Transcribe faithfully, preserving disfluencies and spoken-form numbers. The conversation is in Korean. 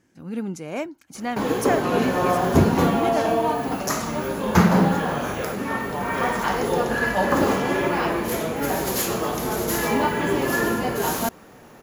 자, 오늘의 문제. 지난 피차 올림픽에서 금메달을